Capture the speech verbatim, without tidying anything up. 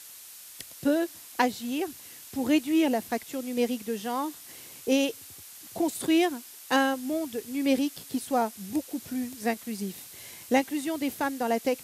peut agir pour réduire la fracture numérique de genre et construire un monde numérique qui soit beaucoup plus inclusif. L'inclusion des femmes dans la tech